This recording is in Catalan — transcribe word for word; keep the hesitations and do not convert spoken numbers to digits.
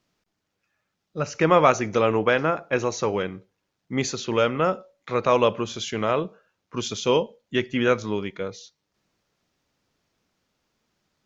L'esquema bàsic de la novena és el següent: missa solemne, retaule processional, processó i activitats lúdiques.